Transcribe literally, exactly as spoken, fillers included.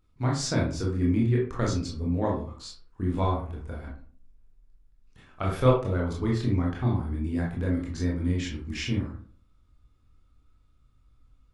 My sense of the immediate presence of the Morlocks revived at that. I felt that I was wasting my time in the academic examination of machinery.